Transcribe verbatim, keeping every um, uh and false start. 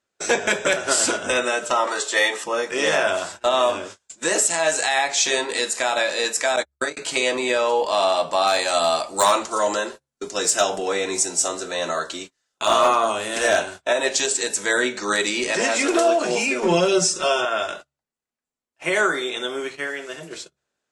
And that Thomas Jane flick. Yeah. yeah. Um, yeah. This has action. It's got a it's got a great cameo uh, by uh, Ron Perlman, who plays Hellboy, and he's in Sons of Anarchy. Um, oh yeah. Yeah. And it just it's very gritty. And Did has you a really know cool he feeling. was uh, Harry in the movie Harry and the Hendersons?